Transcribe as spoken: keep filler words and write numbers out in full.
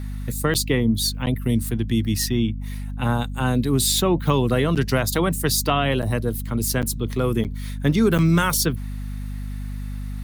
My first games anchoring for the B B C, uh, and it was so cold. I underdressed. I went for style ahead of kind of sensible clothing, and you had a massive